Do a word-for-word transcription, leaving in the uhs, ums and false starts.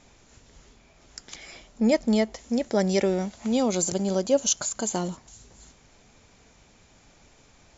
нет нет не планирую мне уже звонила девушка сказала